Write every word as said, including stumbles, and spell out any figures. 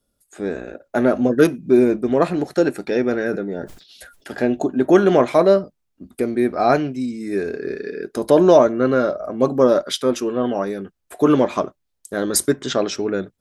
فأنا مرّيت ب بمراحل مختلفة كأي بني آدم يعني، فكان ك لكل مرحلة كان بيبقى عندي تطلُّع إن أنا أمّا أكبر أشتغل شُغلانة معيّنة في كل مرحلة، يعني ما ثبتش على شُغلانة.